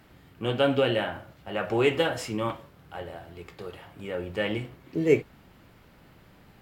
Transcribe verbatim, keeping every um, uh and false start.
no tanto a la, a la poeta, sino a la lectora, Ida Vitale. Le